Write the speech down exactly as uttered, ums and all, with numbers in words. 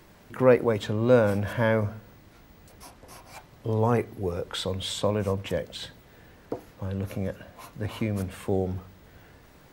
Great way to learn how light works on solid objects by looking at the human form